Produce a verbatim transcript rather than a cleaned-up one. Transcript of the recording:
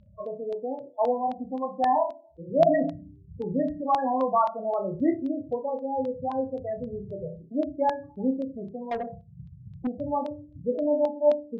पता चले अब हमारा किसका क्या है विच, तो विच के बारे में हम लोग बात करने वाले। विच मीन्स होता क्या है, ये क्या है, इसे कैसे यूज करते हैं। विच क्या है, विच एक क्वेश्चन वर्ड है, क्वेश्चन वर्ड जितने लोग को